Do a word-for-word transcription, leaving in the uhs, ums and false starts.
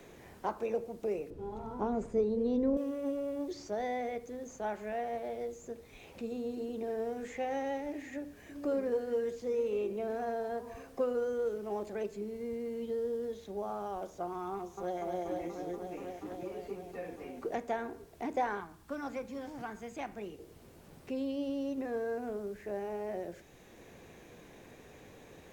Appelez le coupé. Enseignez-nous cette sagesse qui ne cherche que le Seigneur, que notre étude soit sans cesse. Attends, attends, que notre étude soit sans cesse, c'est appris. Qui ne cherche